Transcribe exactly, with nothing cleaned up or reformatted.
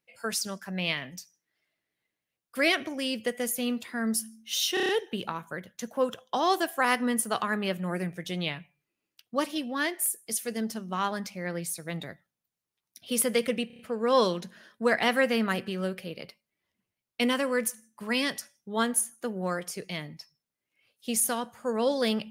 personal command. Grant believed that the same terms should be offered to, quote, all the fragments of the Army of Northern Virginia. What he wants is for them to voluntarily surrender. He said they could be paroled wherever they might be located. In other words, Grant wants the war to end. He saw paroling